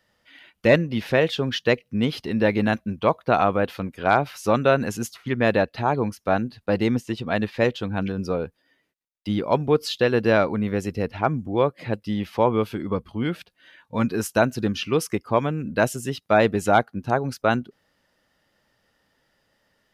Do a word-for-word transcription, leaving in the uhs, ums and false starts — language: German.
Denn die Fälschung steckt nicht in der genannten Doktorarbeit von Graf, sondern es ist vielmehr der Tagungsband, bei dem es sich um eine Fälschung handeln soll. Die Ombudsstelle der Universität Hamburg hat die Vorwürfe überprüft und ist dann zu dem Schluss gekommen, dass es sich bei besagtem Tagungsband